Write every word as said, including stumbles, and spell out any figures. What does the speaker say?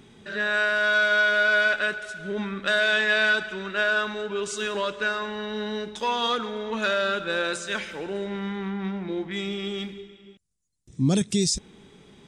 جاءتهم آياتنا مبصرة قالوا هذا سحر مبين. Markii